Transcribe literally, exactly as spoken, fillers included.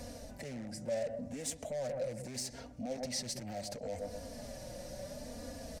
things that this part of this multi-system has to offer.